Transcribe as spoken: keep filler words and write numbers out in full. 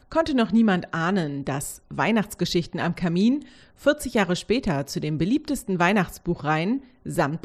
konnte noch niemand ahnen, dass Weihnachtsgeschichten am Kamin vierzig Jahre später zu den beliebtesten Weihnachtsbuchreihen samt